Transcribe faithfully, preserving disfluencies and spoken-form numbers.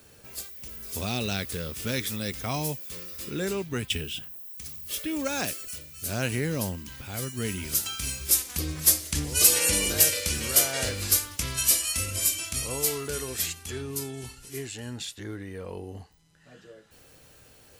who I like to affectionately call Little Britches. Stu Wright, right here on Pirate Radio. Oh, that's right. Oh, little Stu is in studio. Hi, Jack.